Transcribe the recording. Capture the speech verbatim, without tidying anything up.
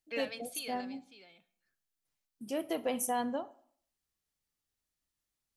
La Estoy vencida, la pensando, vencida ya. yo estoy pensando